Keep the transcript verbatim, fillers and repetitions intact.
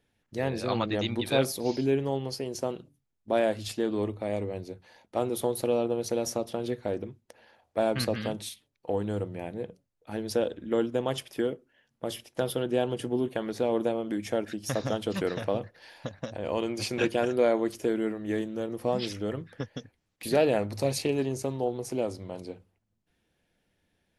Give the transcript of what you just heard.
Yani E, ama canım ya dediğim bu gibi tarz hobilerin olmasa insan bayağı hiçliğe doğru kayar bence. Ben de son sıralarda mesela satranca kaydım. Bayağı bir hı hı. satranç oynuyorum yani. Hani mesela LoL'de maç bitiyor. Maç bittikten sonra diğer maçı bulurken mesela orada hemen bir üç artı iki satranç atıyorum falan. Yani onun dışında kendim de bayağı vakit ayırıyorum. Yayınlarını falan izliyorum. Güzel yani bu tarz şeyler insanın olması lazım bence.